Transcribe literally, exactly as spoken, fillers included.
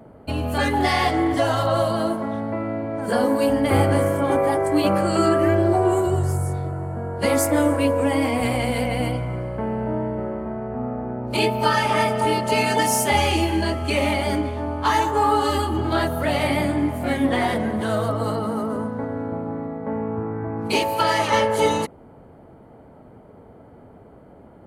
Fernando, though we never thought that we could lose, there's no regret. If I had to do the same again, I would, my friend Fernando. If I had to